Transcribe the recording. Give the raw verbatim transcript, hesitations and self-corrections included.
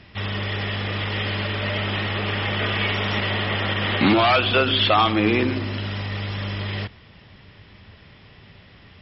मुअज़्ज़ज़ सामीन,